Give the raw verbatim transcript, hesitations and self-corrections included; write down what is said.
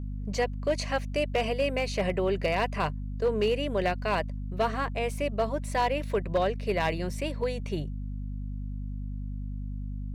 जब कुछ हफ्ते पहले मैं शहडोल गया था, तो मेरी मुलाकात वहाँ ऐसे बहुत सारे फुटबॉल खिलाड़ियों से हुई थी।